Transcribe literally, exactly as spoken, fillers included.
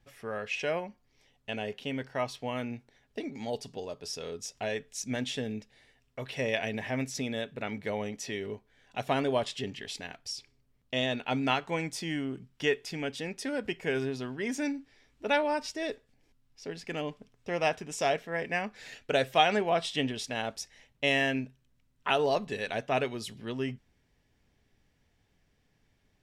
for our show, and I came across one, I think multiple episodes. I mentioned, okay, I haven't seen it, but I'm going to. I finally watched Ginger Snaps. And I'm not going to get too much into it because there's a reason that I watched it. So we're just going to throw that to the side for right now. But I finally watched Ginger Snaps, and I loved it. I thought it was really